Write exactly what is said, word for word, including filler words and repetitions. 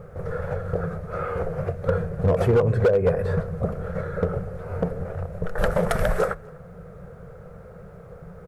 Not too long to go yet.